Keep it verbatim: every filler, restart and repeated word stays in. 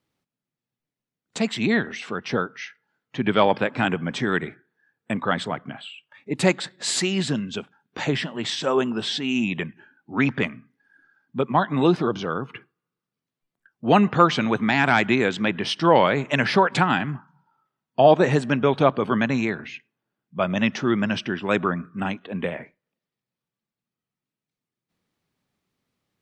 It takes years for a church to develop that kind of maturity and Christ-likeness. It takes seasons of patiently sowing the seed and reaping. But Martin Luther observed, one person with mad ideas may destroy, in a short time, all that has been built up over many years by many true ministers laboring night and day.